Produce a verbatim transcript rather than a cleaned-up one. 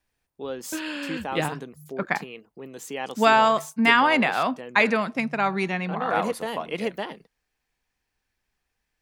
was two thousand fourteen yeah. okay. when the Seattle Seahawks Well, now I know. Denver. I don't think that I'll read anymore. Oh, no, it hit then. It game. hit then.